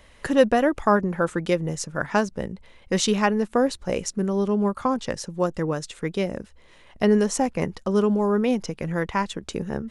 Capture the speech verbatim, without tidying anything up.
could have better pardoned her forgiveness of her husband if she had in the first place been a little more conscious of what there was to forgive, and in the second a little more romantic in her attachment to him.